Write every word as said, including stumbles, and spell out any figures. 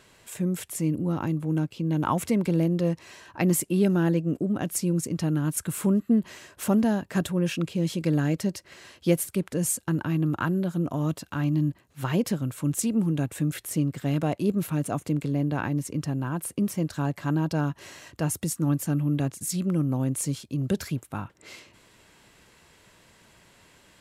fünfzehn Ureinwohnerkindern auf dem Gelände eines ehemaligen Umerziehungsinternats gefunden, von der katholischen Kirche geleitet. Jetzt gibt es an einem anderen Ort einen weiteren Fund, siebenhundertfünfzehn Gräber, ebenfalls auf dem Gelände eines Internats in Zentralkanada, das bis neunzehnhundertsiebenundneunzig in Betrieb war.